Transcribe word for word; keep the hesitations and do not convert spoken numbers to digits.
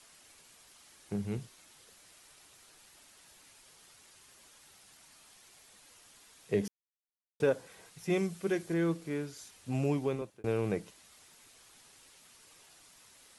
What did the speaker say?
Mhm. Ex- O sea, siempre creo que es muy bueno tener un equipo.